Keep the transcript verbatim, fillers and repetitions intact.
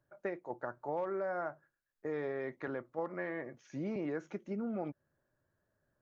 Coca-Cola, eh, que le pone, sí, es que tiene un montón